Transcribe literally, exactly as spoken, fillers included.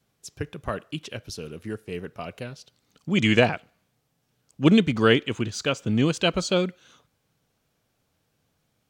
It's picked apart each episode of your favorite podcast. We do that. Wouldn't it be great if we discussed the newest episode